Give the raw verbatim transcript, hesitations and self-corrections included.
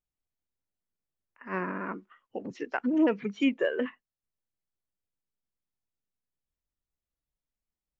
啊，我不知道，不记得了。